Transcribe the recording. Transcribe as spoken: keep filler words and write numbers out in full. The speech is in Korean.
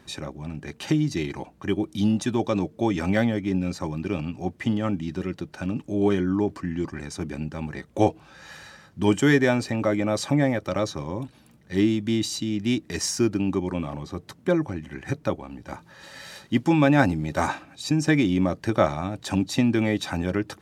이라고 하는데 케이제이로, 그리고 인지도가 높고 영향력이 있는 사원들은 오피니언 리더를 뜻하는 오엘로 분류를 해서 면담을 했고, 노조에 대한 생각이나 성향에 따라서 A, B, C, D, S 등급으로 나눠서 특별 관리를 했다고 합니다. 이뿐만이 아닙니다. 신세계 이마트가 정치인 등의 자녀를 특